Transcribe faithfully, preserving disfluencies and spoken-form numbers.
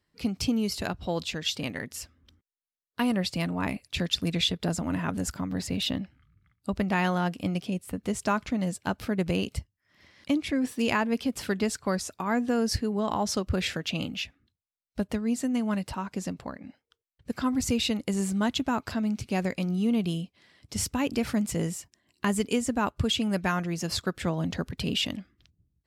continues to uphold church standards. I understand why church leadership doesn't want to have this conversation. Open dialogue indicates that this doctrine is up for debate. In truth, the advocates for discourse are those who will also push for change. But the reason they want to talk is important. The conversation is as much about coming together in unity, despite differences, as it is about pushing the boundaries of scriptural interpretation.